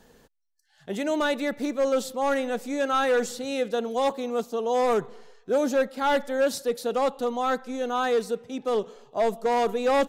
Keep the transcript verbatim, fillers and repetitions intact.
And you know, my dear people, this morning, if you and I are saved and walking with the Lord, those are characteristics that ought to mark you and I as the people of God. We ought